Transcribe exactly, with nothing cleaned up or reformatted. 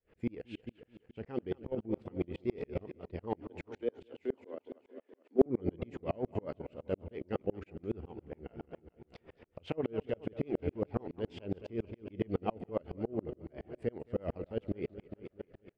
firs, så kom det et påbud fra ministeriet om, at det havn, man skulle være så søkort. Molerne, de skulle afkortes, og der var ikke engang brugt som nødhavn længere. Og så var det jo skabt til ting, at du at havn lidt sandet til, i det man afkortede molerne med femogfyrre til halvtreds meter.